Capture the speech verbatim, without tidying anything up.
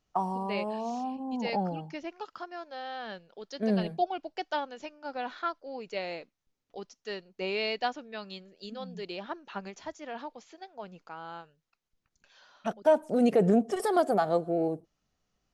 아, 근데 이제 어, 그렇게 생각하면은 어쨌든 간에 응, 뽕을 뽑겠다는 생각을 하고 이제 어쨌든 네다섯 명인 음. 인원들이 한 방을 차지를 하고 쓰는 거니까 어, 가깝으니까 눈 뜨자마자 나가고